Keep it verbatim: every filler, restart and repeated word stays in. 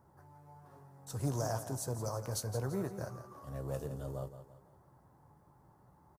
So he laughed and said, well, I guess I better read it then. And I read it, and I loved it.